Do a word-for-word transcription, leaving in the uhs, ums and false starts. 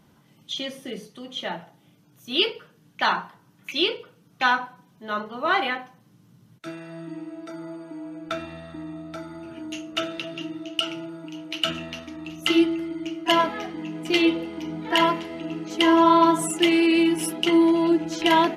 Часы стучат. Тик-так, тик-так, нам говорят. Тик-так, тик-так, часы стучат.